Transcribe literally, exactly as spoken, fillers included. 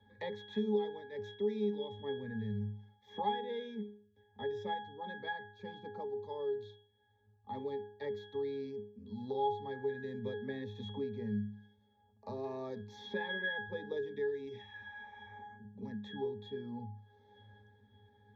X two, I went X three, lost my winning in. Friday, I decided to run it back, changed a couple cards. I went X three, lost my winning in, but managed to squeak in. Uh, Saturday, I played Legendary, went two oh two.